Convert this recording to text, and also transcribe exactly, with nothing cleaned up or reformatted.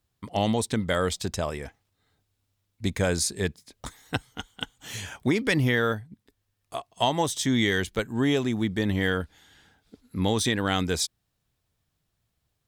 I'm almost embarrassed to tell you because it. We've been here uh, almost two years, but really we've been here moseying around this